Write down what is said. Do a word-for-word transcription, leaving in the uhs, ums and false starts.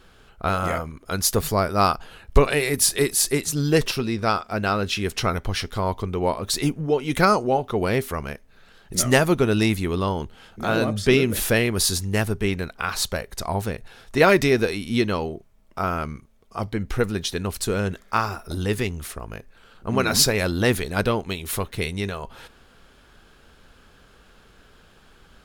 um, yeah. and stuff like that. But it's it's it's literally that analogy of trying to push a cork underwater. Cause it, what you can't walk away from it. It's no. never going to leave you alone. No, and absolutely. Being famous has never been an aspect of it. The idea that, you know, um, I've been privileged enough to earn a living from it. And when mm-hmm. I say a living, I don't mean fucking, you know,